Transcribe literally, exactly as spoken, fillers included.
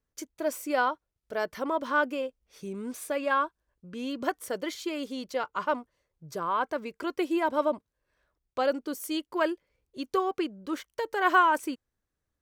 चित्रस्य प्रथमभागे हिंसया, बीभत्सदृश्यैः च अहं जातविकृतिः अभवम्, परन्तु सीक्वल् इतोपि दुष्टतरः आसीत्।